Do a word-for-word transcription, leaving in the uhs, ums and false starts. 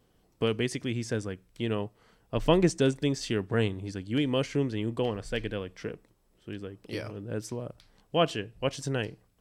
But basically he says, like, you know, a fungus does things to your brain. He's like, you eat mushrooms and you go on a psychedelic trip. So he's like, yeah, know, that's a lot. Watch it. Watch it tonight.